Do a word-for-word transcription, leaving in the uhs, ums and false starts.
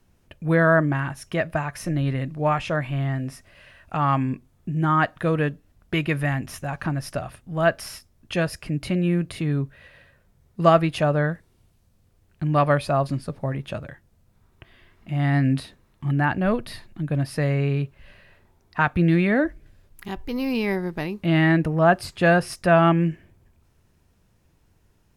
wear our masks, get vaccinated, wash our hands, um, not go to big events, that kind of stuff. Let's just continue to love each other and love ourselves and support each other. And on that note, I'm going to say Happy New Year. Happy New Year, everybody. And let's just um,